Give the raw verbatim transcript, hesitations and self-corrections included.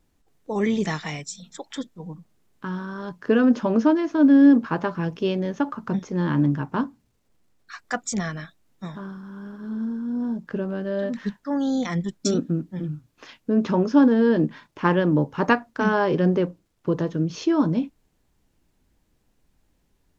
멀리 나가야지. 속초 쪽으로. 아, 그러면 정선에서는 바다 가기에는 썩 응, 가깝지는 않은가 봐? 가깝진 않아. 어. 아, 그러면은, 좀 교통이 안 좋지. 음, 음, 응, 음. 그럼 정선은 다른 뭐 응. 바닷가 이런 데보다 좀 시원해?